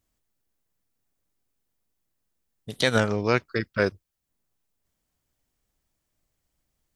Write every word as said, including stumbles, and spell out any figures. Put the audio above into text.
Genel olarak kayıp.